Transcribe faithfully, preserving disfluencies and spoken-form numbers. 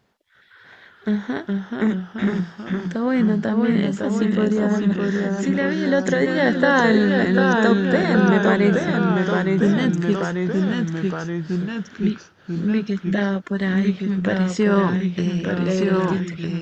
Ajá, ajá, ajá, ajá. Está bueno también, esa sí podría dar. Sí, la vi el otro día, estaba en el top diez, me parece, me parece, de Netflix, de Netflix, de Netflix. Vi que estaba por ahí, me pareció, me pareció